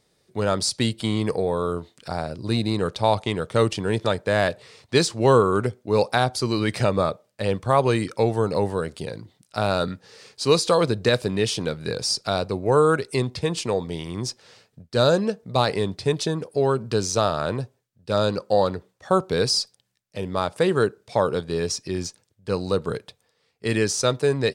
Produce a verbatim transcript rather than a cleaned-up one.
when I'm speaking or uh, leading or talking or coaching or anything like that, this word will absolutely come up, and probably over and over again. Um, so let's start with the definition of this. Uh, the word intentional means done by intention or design, done on purpose, and my favorite part of this is deliberate. It is something that